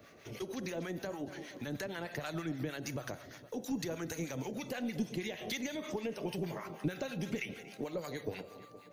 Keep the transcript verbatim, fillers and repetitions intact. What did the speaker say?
o ku digamentaro nantanga na karalo ni benanti baka o ku digamenta kinga o ku tan ni du keriya keriya me konen ta ko to kuma nantale du peri wallahi ke kono